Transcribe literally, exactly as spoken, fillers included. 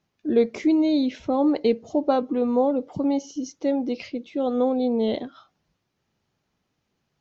Le cunéiforme est probablement le premier système d'écriture non linéaire.